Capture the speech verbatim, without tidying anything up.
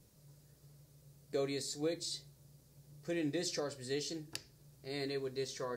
go to your switch, put it in discharge position, and it would discharge